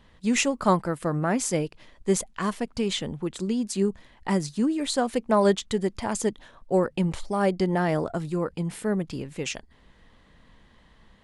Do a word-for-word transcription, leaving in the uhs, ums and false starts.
You shall conquer for my sake this affectation which leads you, as you yourself acknowledge, to the tacit or implied denial of your infirmity of vision.